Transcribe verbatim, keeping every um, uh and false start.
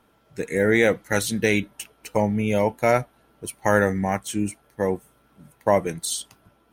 The area of present-day Tomioka was part of Mutsu Province.